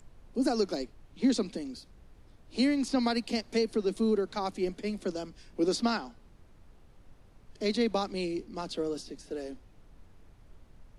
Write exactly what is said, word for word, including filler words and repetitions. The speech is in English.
What does that look like? Here's some things. Hearing somebody can't pay for the food or coffee and paying for them with a smile. A J bought me mozzarella sticks today.